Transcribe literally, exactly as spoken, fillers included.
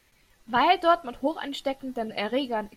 Weil dort mit hochansteckenden Erregern